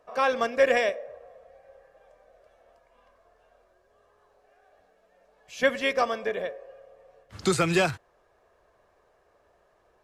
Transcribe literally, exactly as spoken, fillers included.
काल मंदिर है, शिव जी का मंदिर है। तू समझा?